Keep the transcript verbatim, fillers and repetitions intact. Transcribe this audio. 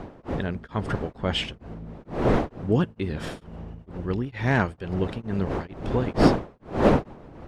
an uncomfortable question. What if we really have been looking in the right place?